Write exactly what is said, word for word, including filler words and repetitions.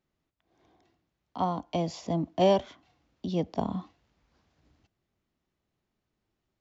а эс эм эр еда